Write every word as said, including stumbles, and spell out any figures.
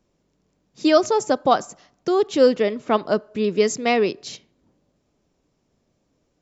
He also supports two children from a previous marriage.